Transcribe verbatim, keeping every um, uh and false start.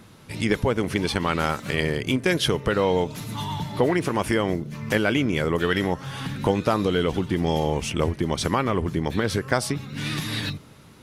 Y después de un fin de semana eh, intenso, pero con una información en la línea de lo que venimos contándole los últimos, las últimas semanas, los últimos meses casi.